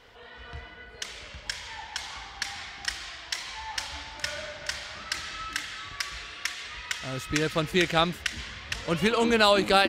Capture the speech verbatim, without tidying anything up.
Das Spiel von viel Kampf und viel Ungenauigkeit.